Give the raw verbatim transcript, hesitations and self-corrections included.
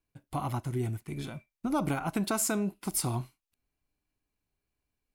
poawatarujemy w tej grze. No dobra, a tymczasem to co?